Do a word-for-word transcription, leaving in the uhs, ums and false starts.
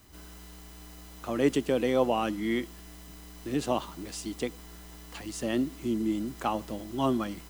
求你藉着你嘅話語，你所行嘅事蹟，提醒、勸勉、教導、安慰